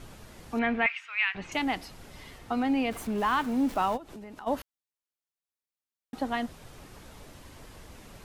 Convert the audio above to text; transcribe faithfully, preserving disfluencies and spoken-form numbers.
Und dann sage ich so, ja, das ist ja nett. Und wenn ihr jetzt einen Laden baut und den auf rein